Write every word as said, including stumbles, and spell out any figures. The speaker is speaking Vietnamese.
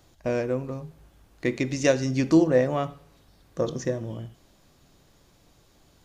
Ờ đúng đúng. Cái cái video trên YouTube đấy đúng không? Tôi cũng xem rồi.